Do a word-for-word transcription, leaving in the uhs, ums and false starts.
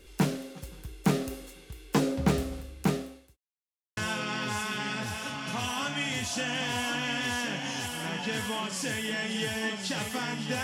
همیشه اگه واسه یه کفن